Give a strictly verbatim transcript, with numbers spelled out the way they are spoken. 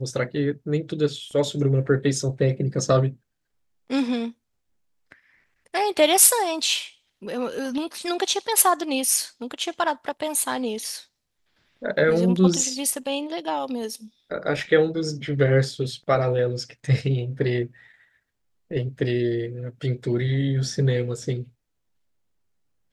Mostrar que nem tudo é só sobre uma perfeição técnica, sabe? Uhum. É interessante. Eu, eu nunca, nunca tinha pensado nisso. Nunca tinha parado pra pensar nisso. É é Mas é um um ponto de dos, vista bem legal mesmo. a- acho que é um dos diversos paralelos que tem entre, entre a pintura e o cinema, assim.